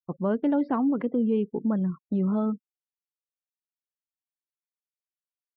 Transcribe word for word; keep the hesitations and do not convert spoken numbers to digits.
hợp với cái lối sống và cái tư duy của mình nhiều hơn.